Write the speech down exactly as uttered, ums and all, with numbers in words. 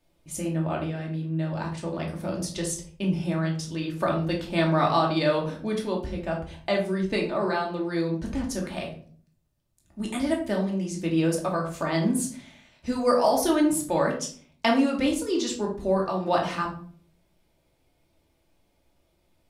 Say no audio, I mean no actual microphones, just inherently from the camera audio, which will pick up everything around the room, but that's okay. We ended up filming these videos of our friends who were also in sport, and we would basically just report on what happened